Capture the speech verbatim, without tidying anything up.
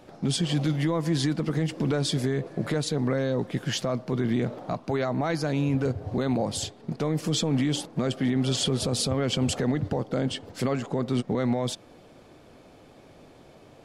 no sentido de uma visita para que a gente pudesse ver o que a Assembleia, o que o Estado poderia apoiar mais ainda o EMOSSE. Então, em função disso, nós pedimos a solicitação e achamos que é muito importante, afinal de contas, o EMOSSE